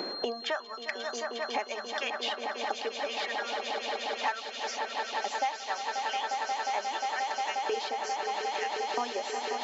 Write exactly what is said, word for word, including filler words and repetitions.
Inject, can engage in occupational therapies, assess health and patients' employers.